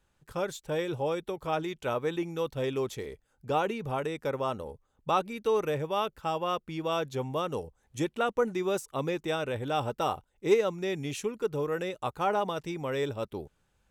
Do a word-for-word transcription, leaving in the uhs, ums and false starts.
ખર્ચ થયેલ હોય તો ખાલી ટ્રાવેલિંગનો થયેલો છે, ગાડી ભાડે કરવાનો, બાકી તો રહેવા, ખાવા, પીવા, જમવાનો જેટલા પણ દિવસ અમે ત્યાં રહેલા હતા એ અમને નિઃશુલ્ક ધોરણે અખાડામાંથી મળેલ હતું.